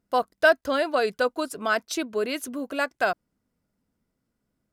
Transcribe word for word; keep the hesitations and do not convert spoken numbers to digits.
फकत थंय वयतकूच मातशी बरीच भूक लागता.